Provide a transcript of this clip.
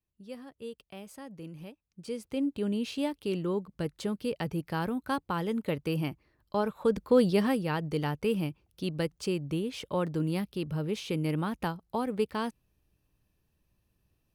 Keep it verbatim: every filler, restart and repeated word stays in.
यह एक ऐसा दिन है जिस दिन ट्यूनीशिया के लोग बच्चों के अधिकारों का पालन करते हैं और खुद को यह याद दिलाते हैं कि बच्चे देश और दुनिया के भविष्य निर्माता और विकास